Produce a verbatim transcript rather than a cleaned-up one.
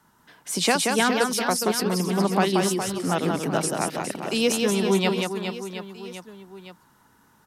Сейчас, Сейчас Яндекс, Яндекс, по сути, монополист на рынке доставки. И если у него не